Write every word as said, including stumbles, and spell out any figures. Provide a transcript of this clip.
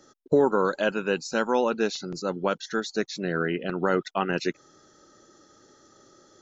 Porter edited several editions of Webster's Dictionary and wrote on education.